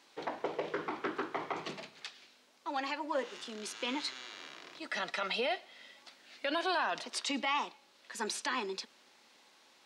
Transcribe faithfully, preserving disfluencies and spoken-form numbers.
I want to have a word with you, Miss Bennett. You can't come here. You're not allowed. It's too bad, because I'm staying until...